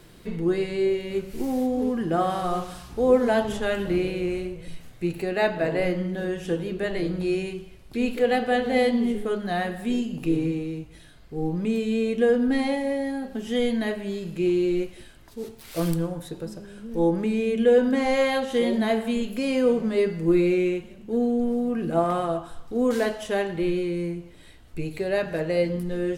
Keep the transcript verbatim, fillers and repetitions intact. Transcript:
Boué, oula, au la chalet, pique la baleine, jolie baleinier, pique la baleine, il faut naviguer. Aux mille mers, j'ai navigué. Oh, oh non, c'est pas ça. Aux mille mers, j'ai navigué, au méboué, oula, oula chalet, pique la baleine.